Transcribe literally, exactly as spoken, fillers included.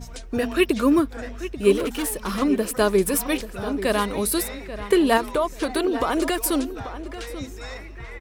مےٚ پھٔٹۍ گُمہٕ ییٚلہ أکس اہم دستاویزس پیٹھ کٲم کران اوسس تہٕ لیپ ٹاپ ہیوٚتن بنٛد گژھُن۔